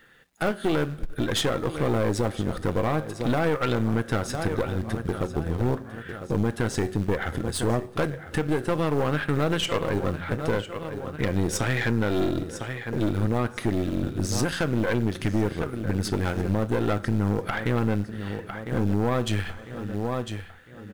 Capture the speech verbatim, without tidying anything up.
أغلب الأشياء الأخرى لا يزال في المختبرات. لا يعلم متى ستبدأ هذه التطبيقات بالظهور ومتى سيتم بيعها في الأسواق. قد تبدأ تظهر ونحن لا نشعر أيضا، حتى يعني صحيح أن صحيح أن هناك الزخم العلمي الكبير بالنسبة لهذه المادة، لكنه أحيانا نواجه نواجه